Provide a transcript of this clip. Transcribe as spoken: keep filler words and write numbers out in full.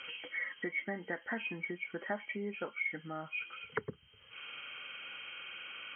which meant that passengers would have to use oxygen masks.